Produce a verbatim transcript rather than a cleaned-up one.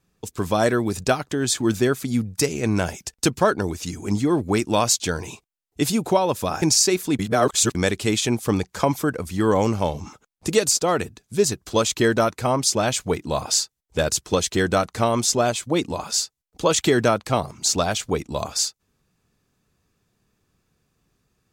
of provider with doctors who are there for you day and night to partner with you in your weight loss journey. If you qualify, you can safely be our medication from the comfort of your own home. To get started, visit plushcare.com slash weight loss. That's plushcare.com slash weight loss. plushcare.com slash weight loss.